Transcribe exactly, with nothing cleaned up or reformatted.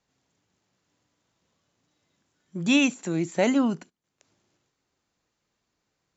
действуй салют